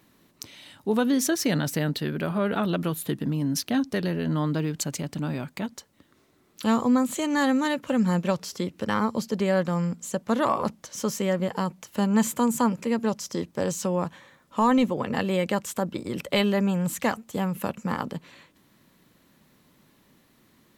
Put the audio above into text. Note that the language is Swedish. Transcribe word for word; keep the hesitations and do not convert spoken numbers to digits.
Och vad visar senaste en tur då? Har alla brottstyper minskat eller är det någon där utsattheten har ökat? Ja, om man ser närmare på de här brottstyperna och studerar dem separat så ser vi att för nästan samtliga brottstyper så har nivåerna legat stabilt eller minskat jämfört med